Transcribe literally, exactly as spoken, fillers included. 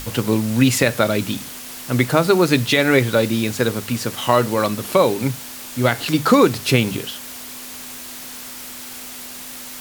will reset that I D. And because it was a generated I D instead of a piece of hardware on the phone, you actually could change it.